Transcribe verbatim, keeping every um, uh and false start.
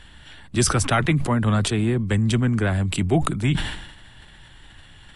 जिसका starting point होना चाहिए बेंजामिन ग्राहम की बुक दी